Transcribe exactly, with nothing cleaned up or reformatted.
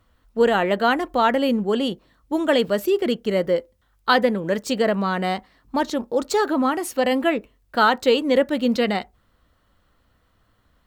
ஒரு அழகான பாடலின் ஒலி உங்களை வசீகரிக்கிறது, அதன் உணர்ச்சிகரமான மற்றும் உற்சாகமான ஸ்வரங்கள் காற்றை நிரப்புகின்றன.